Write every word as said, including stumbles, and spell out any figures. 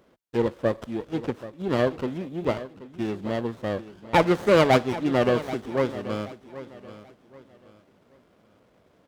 it'll fuck you. It could, you know, because you, you got kids, mother. So I'm just saying, like, if, you know, those situations, man.